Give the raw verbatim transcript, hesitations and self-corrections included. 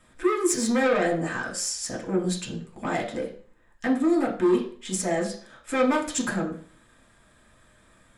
"Prudence is nowhere in the house," said Ormiston quietly, "and will not be, she says, for a month to come."